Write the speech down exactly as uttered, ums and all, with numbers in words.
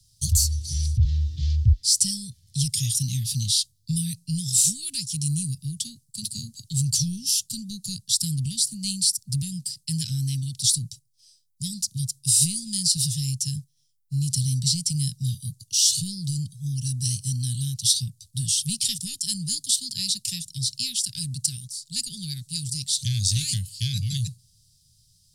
Wat? Stel, je krijgt een erfenis. Maar nog voordat je die nieuwe auto kunt kopen of een cruise kunt boeken, staan de Belastingdienst, de bank en de aannemer op de stoep. Want wat veel mensen vergeten, niet alleen bezittingen, maar ook schulden horen bij een nalatenschap. Dus wie krijgt wat en welke schuldeiser krijgt als eerste uitbetaald? Lekker onderwerp, Joost Dix. Ja, zeker. Hi. Ja, hoi.